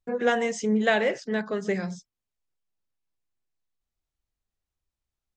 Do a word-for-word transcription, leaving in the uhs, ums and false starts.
planes similares me aconsejas?